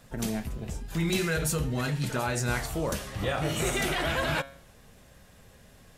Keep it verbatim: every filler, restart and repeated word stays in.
We're gonna react to this. We meet him in episode one, he dies in act four. Yeah.